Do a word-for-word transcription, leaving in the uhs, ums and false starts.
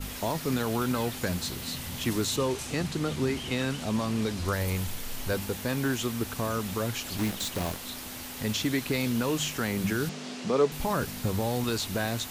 Often there were no fences. She was so intimately in among the grain that the fenders of the car brushed wheat stalks, and she became no stranger, but a part of all this vast